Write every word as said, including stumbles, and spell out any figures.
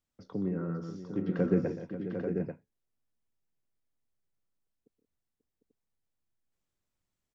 Las comidas típicas de allá, típicas de allá.